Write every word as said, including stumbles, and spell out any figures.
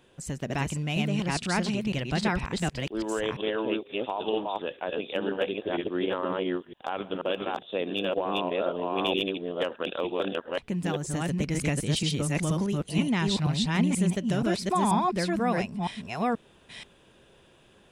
says that back in May they had a strategy to get a budget passed. We were able to get problems that I think everybody could agree on. You're out of the budget saying, you know, we need a new government open. Gonzalez says that they discuss issues both locally and nationally. And he says that though they're small, they're growing.